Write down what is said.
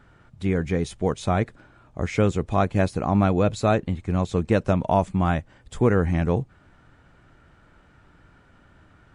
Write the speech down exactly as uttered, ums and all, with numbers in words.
D R J Sports Psych. Our shows are podcasted on my website, and you can also get them off my Twitter handle.